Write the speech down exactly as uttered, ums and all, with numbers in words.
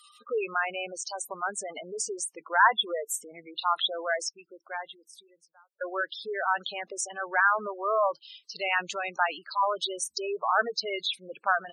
My name is Tesla Munson, and this is The Graduates, the interview talk show where I speak with graduate students about their work here on campus and around the world. Today I'm joined by ecologist Dave Armitage from the Department